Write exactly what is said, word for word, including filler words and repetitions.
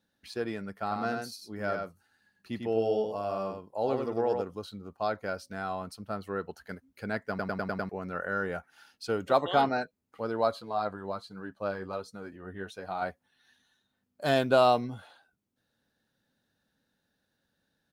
City in the comments. We have people uh, all over the world that have listened to the podcast now, and sometimes we're able to con- connect them in their area. So drop a comment, whether you're watching live or you're watching the replay. Let us know that you were here. Say hi. And um,